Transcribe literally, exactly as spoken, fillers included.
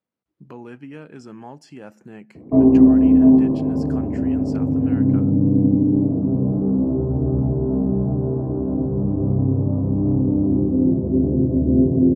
Bolivia is a multi-ethnic, majority indigenous country in South America.